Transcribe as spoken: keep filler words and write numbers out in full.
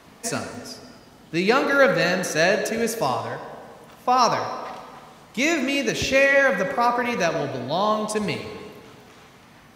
sons. The younger of them said to his father, Father, give me the share of the property that will belong to me.